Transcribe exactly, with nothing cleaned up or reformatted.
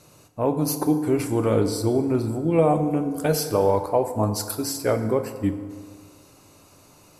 August Kuppisch wurde als Sohn des wohlhabenden Breslauer Kaufmanns Christian Gottlieb